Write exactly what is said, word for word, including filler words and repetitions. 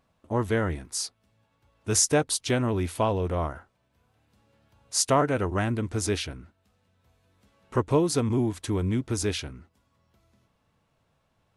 or variance. The steps generally followed are: start at a random position. Propose a move to a new position.